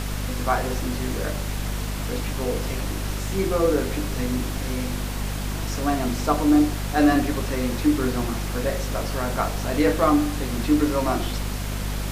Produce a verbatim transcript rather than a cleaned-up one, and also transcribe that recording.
divide this into where there's people taking placebo, there's people taking a selenium supplement, and then people taking two Brazil nuts per day. So that's where I've got this idea from, taking two Brazil nuts